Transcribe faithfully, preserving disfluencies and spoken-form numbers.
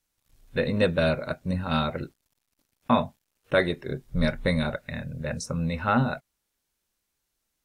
Det innebär att ni har ja, tagit ut mer pengar än den som ni har.